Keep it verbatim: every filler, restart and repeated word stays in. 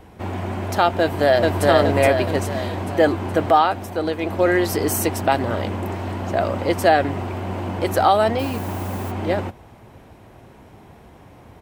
top of the, of the tongue there the, because the the box, the living quarters, is six by nine. So it's um it's all I need. Yep.